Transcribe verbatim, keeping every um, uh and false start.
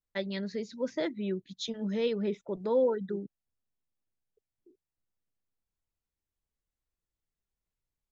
rainha, não sei se você viu, que tinha um rei, o rei ficou doido.